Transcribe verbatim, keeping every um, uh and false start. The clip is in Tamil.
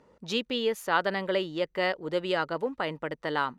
ஜி பி எஸ் சாதனங்களை இயக்க உதவியாகவும் பயன்படுத்தலாம்.